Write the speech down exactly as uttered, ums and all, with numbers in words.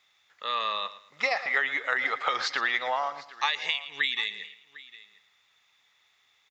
Uh, yeah, are you are you opposed to reading along? I hate reading.